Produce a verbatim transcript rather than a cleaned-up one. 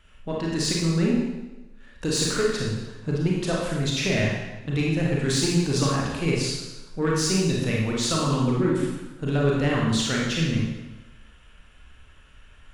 What did the signal mean? That Sir Crichton had leaped up from his chair and either had received the desired kiss, or had seen the thing which someone on the roof had lowered down the straight chimney.